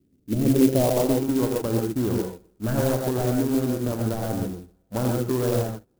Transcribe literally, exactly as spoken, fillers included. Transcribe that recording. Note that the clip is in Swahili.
Nami nitawabariki wakubarikiwa, nawe wakulaaniwa nitamlaani. Mwanzo sura ya